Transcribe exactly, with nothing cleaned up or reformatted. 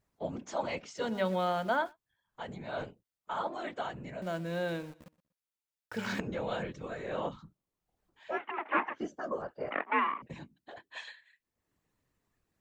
엄청 액션 영화나 아니면 아무 일도 안 일어나는 그런 영화를 좋아해요. 비슷한 것 같아요.